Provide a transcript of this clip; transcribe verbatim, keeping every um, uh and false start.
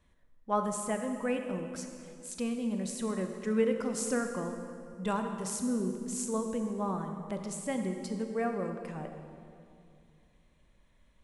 while the seven great oaks, standing in a sort of druidical circle, dotted the smooth, sloping lawn that descended to the railroad cut.